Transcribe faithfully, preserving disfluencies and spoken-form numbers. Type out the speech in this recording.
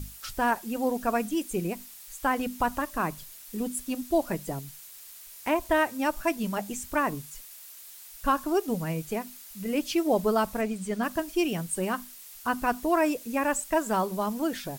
что его руководители стали потакать людским похотям. Это необходимо исправить. Как вы думаете, для чего была проведена конференция, о которой я рассказал вам выше?